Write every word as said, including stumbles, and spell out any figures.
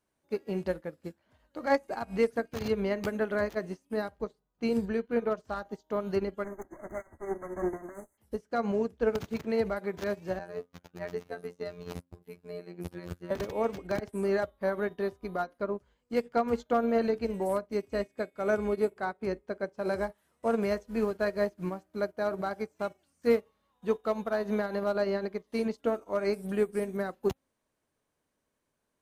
Inter करके। तो guys आप देख सकते हो ये मेन बंडल रहेगा जिसमें आपको तीन ब्लूप्रिंट और सात स्टोन देने पड़ेंगे अगर आपको ये बंडल लेना है। इसका मूत्र ठीक नहीं है, बाकी ड्रेस जा रहा है, लेडीज का भी सेम ही है, ठीक नहीं है लेकिन ड्रेस जा रहा है। और गाइस मेरा फेवरेट ड्रेस की बात करूं, ये कम स्टोन में है लेकिन बहुत ही अच्छा, इसका कलर मुझे काफी हद तक अच्छा लगा और मैच भी होता है गाइस, मस्त लगता है। और बाकी सबसे जो कम प्राइस में आने वाला है यानी कि तीन स्टोन और एक ब्लूप्रिंट में आपको